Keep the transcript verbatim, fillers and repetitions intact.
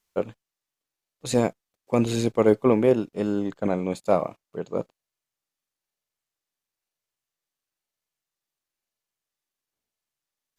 Claro. O sea, cuando se separó de Colombia, el, el canal no estaba, ¿verdad?